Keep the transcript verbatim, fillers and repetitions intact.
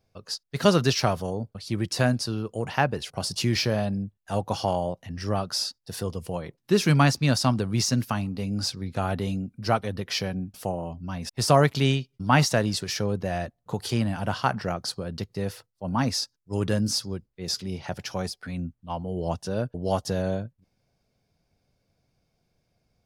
Because of this travel, he returned to old habits, prostitution, alcohol, and drugs to fill the void. This reminds me of some of the recent findings regarding drug addiction for mice. Historically, mice studies would show that cocaine and other hard drugs were addictive for mice. Rodents would basically have a choice between normal water, water,